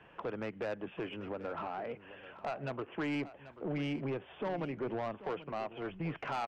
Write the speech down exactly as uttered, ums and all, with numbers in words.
to make bad decisions when they're high. Uh, number three, we, we have so many good law enforcement officers. These cops